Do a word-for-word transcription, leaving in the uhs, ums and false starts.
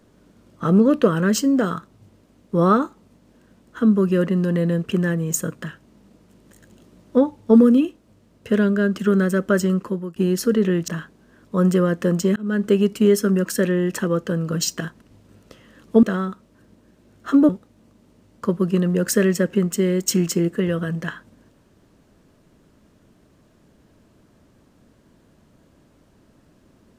아무것도 안 하신다. 와? 한복이 어린 눈에는 비난이 있었다. 어? 어머니? 벼랑간 뒤로 나자빠진 거북이 소리를 다 언제 왔던지 한만떼기 뒤에서 멱살을 잡았던 것이다. 어머나, 한복. 거북이는 멱살을 잡힌 채 질질 끌려간다.